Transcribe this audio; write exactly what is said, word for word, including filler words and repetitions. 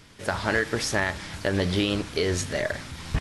it's one hundred percent, then the gene is there.